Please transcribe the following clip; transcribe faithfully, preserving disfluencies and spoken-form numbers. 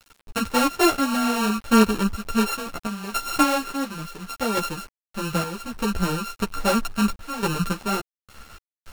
It's also a matter of the implications of mixed hardness and quality from those who compose the court and parliament of God.